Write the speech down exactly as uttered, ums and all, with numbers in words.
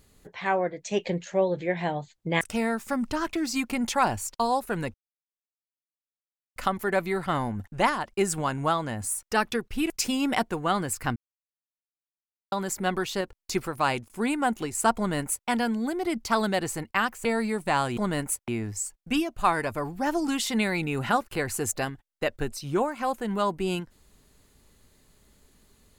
The power to take control of your health now. Care from doctors you can trust, all from the comfort of your home. That is One Wellness. Doctor Peter team at the Wellness Company. Wellness membership to provide free monthly supplements and unlimited telemedicine access. Share your value supplements use. Be a part of a revolutionary new healthcare system that puts your health and well-being